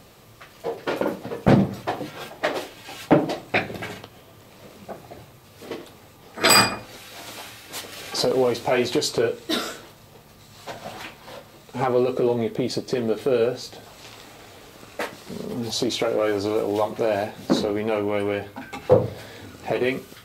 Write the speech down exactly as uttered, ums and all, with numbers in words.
So it always pays just to have a look along your piece of timber first. You see straight away there's a little lump there, so we know where we're heading.